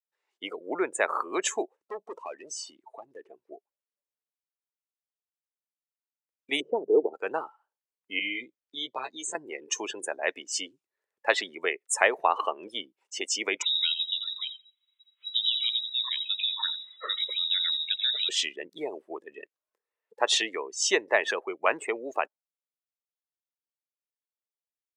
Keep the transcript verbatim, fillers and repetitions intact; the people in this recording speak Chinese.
一个无论在何处都不讨人喜欢的人物。里夏德·瓦格纳于一八一三年出生在莱比锡，他是一位才华横溢且极为使人厌恶的人。他持有现代社会完全无法